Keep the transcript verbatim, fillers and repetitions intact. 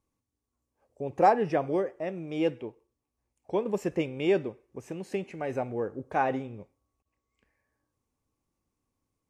O contrário de amor é medo. Quando você tem medo, você não sente mais amor, o carinho.